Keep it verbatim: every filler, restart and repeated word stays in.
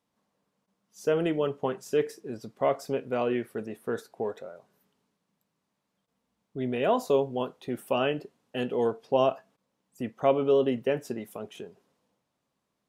seventy-one point six is the approximate value for the first quartile. We may also want to find and or plot the probability density function.